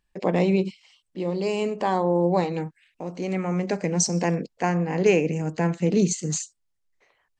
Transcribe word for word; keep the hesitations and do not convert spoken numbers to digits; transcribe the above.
por ahí vi- violenta o bueno, o tiene momentos que no son tan, tan alegres o tan felices.